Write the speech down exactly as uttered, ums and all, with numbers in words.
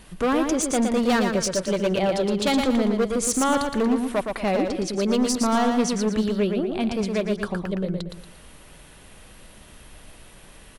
Brightest and the youngest of living elderly gentlemen, with his smart blue frock coat, his winning smile, his ruby ring, and his ready compliment.